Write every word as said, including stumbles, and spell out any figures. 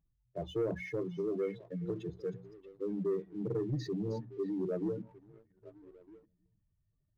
pasó a George Roberts en Rochester, donde rediseñó el hidroavión.